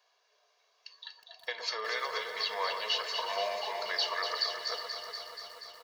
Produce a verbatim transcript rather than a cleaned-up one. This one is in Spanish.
En febrero del mismo año se formó un Congreso representativo.